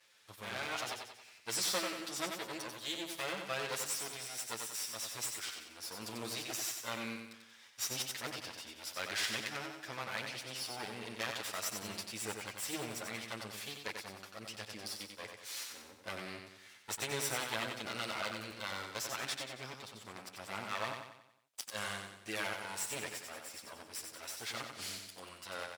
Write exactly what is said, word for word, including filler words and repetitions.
Das ist schon interessant für uns auf jeden Fall, weil das ist so dieses, das ist was Festgeschriebenes. So, unsere Musik ist, ähm, ist nichts Quantitatives, weil Geschmäcker kann man eigentlich nicht so in, in Werte fassen und diese Platzierung ist eigentlich dann so ein Feedback, so ein quantitatives Feedback. Ähm, das Ding ist halt, wir haben mit den anderen Alben äh, bessere Einstiege gehabt, das muss man ganz klar sagen, aber äh, der äh, Stilwechsel war jetzt diesmal auch ein bisschen drastischer und äh,